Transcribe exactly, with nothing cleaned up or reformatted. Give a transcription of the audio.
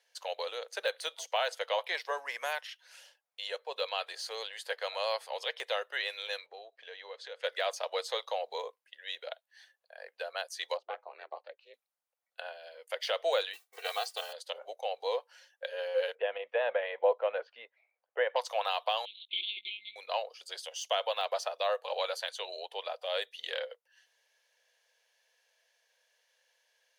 ce combat-là. Tu sais, d'habitude, tu perds, tu fais comme, OK, je veux un rematch. Il a pas demandé ça. Lui, c'était comme off. On dirait qu'il était un peu in limbo. Puis le U F C a fait, garde, ça va être ça le combat. Puis lui, ben, euh, évidemment, tu sais, il va se battre contre n'importe qui. Euh, fait que chapeau à lui. Vraiment, c'est un, c'est un beau combat. Euh, puis en même temps, ben, Volkanovski, peu importe ce qu'on en pense ou non, je veux dire, c'est un super bon ambassadeur pour avoir la ceinture autour de la tête. Puis, euh,